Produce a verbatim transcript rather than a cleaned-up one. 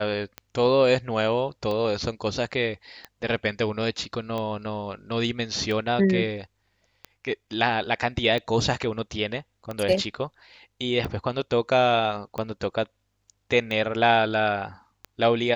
eh, todo es nuevo, todo es- son cosas que de repente uno de chico no, no, no dimensiona Mm, que, que la, la cantidad de cosas que uno tiene cuando es sí, chico. Y después cuando toca, cuando toca tener la, la, la obligación